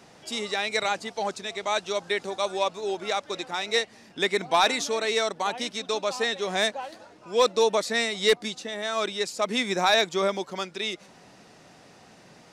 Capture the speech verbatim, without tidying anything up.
ही जाएंगे। रांची पहुंचने के बाद जो अपडेट होगा वो अब वो भी आपको दिखाएंगे। लेकिन बारिश हो रही है और बाकी की दो बसें जो हैं वो दो बसें ये पीछे हैं और ये सभी विधायक जो है मुख्यमंत्री